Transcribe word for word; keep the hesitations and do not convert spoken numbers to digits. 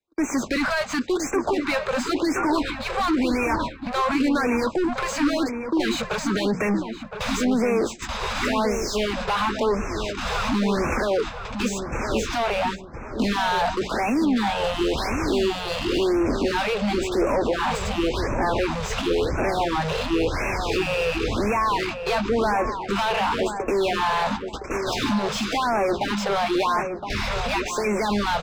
зберігається точна копія присутницького Євангелія, на оригіналі якого присягають наші президенти. Завжди каже багато про історія на Україні і, і на Рівненській області, на Рівненській районі. І, і я, я була два рази, і я ну, читала і бачила, як, як ця земля